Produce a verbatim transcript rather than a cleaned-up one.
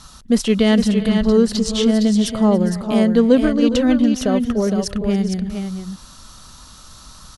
Mister Danton Mister composed his chin in his collar and deliberately turned himself toward his companion.